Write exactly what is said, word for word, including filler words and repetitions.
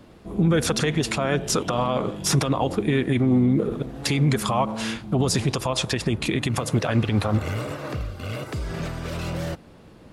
Umweltverträglichkeit, da sind dann auch eben Themen gefragt, wo man sich mit der Fahrzeugtechnik ebenfalls mit einbringen kann.